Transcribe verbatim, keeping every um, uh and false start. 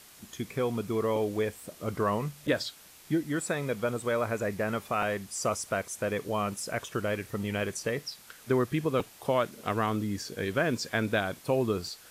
to kill Maduro with a drone? Yes. You're, you're saying that Venezuela has identified suspects that it wants extradited from the United States? There were people that caught around these events and that told us